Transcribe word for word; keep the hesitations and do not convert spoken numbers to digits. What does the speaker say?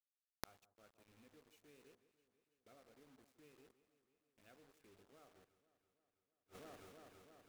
kikwatiraine n'ebyobushwere baba bari omu bushwere nabo obushwere bwabo bwabo bwabo